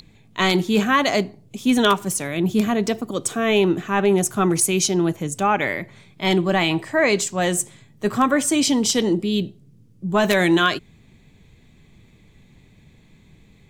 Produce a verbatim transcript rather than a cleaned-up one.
And he had a, he's an officer, and he had a difficult time having this conversation with his daughter. And what I encouraged was the conversation shouldn't be whether or not